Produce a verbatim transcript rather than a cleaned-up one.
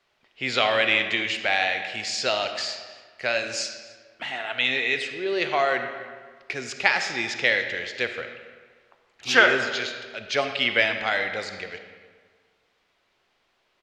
he's already a douchebag, he sucks. Because, man, I mean, it's really hard, because Cassidy's character is different. He sure. is just a junkie vampire who doesn't give a